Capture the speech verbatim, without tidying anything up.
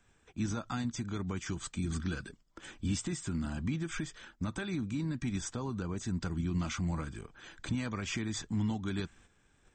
и за антигорбачевские взгляды. Естественно, обидевшись, Наталья Евгеньевна перестала давать интервью нашему радио. К ней обращались много лет